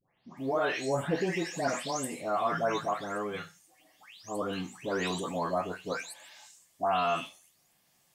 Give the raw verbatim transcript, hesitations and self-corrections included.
what, what I think is kind of funny, uh, Art and I were talking earlier, I'll let him tell you a little bit more about this, but um,